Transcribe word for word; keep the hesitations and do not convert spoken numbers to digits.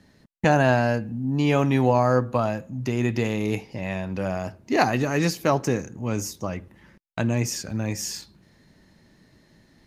kind of neo-noir, but day-to-day. And uh, yeah, I, I just felt it was like a nice, a nice